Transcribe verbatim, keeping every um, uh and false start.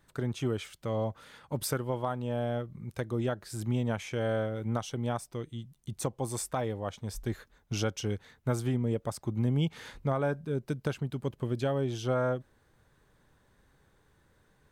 wkręciłeś w to obserwowanie tego, jak zmienia się nasze miasto i, i co pozostaje właśnie z tych rzeczy, nazwijmy je paskudnymi. No ale ty też mi tu podpowiedziałeś, że